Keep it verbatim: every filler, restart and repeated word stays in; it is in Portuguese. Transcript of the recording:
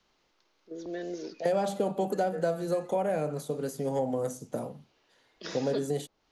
Mais ou menos isso. Eu acho que é um pouco da, da visão coreana sobre assim, o romance e tal. Como eles enxergam